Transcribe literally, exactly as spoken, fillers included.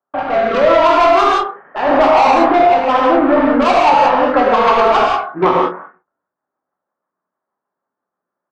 and the officer assignment will not automatically control. No.